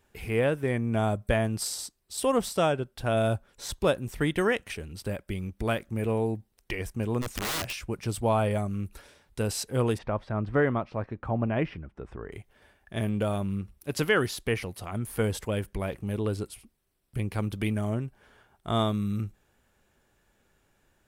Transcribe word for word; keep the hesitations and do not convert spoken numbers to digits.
here, then uh, bands sort of started to split in three directions, that being black metal, death metal, and thrash, which is why um, this early stuff sounds very much like a combination of the three. And um, it's a very special time, first wave black metal as it's been come to be known. Um,